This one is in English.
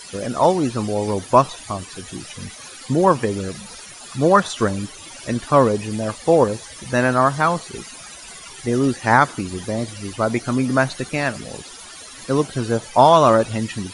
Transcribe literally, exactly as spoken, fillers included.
and always a more robust constitution, more vigor, more strength, and courage in their forests than in our houses. They lose half these advantages by becoming domestic animals. It looks as if all our attention is